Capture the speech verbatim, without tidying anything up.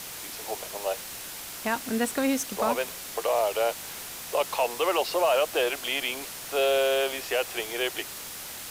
de som kommer gjennom der. Ja, men det skal vi huske på. Da vi, for da er det, da kan det vel også være at dere blir ringt uh, hvis jeg trenger øyeblikk.